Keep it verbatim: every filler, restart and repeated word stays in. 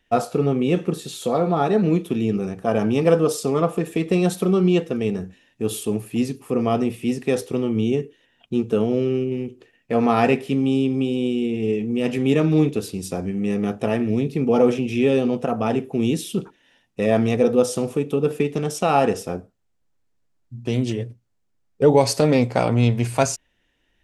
A astronomia por si só é uma área muito linda, né, cara? A minha graduação ela foi feita em astronomia também, né? Eu sou um físico formado em física e astronomia, então é uma área que me, me, me admira muito, assim, sabe? Me, me atrai muito, embora hoje em dia eu não trabalhe com isso, é, a minha graduação foi toda feita nessa área, sabe? Entendi. Eu gosto também, cara. Me, me fascina.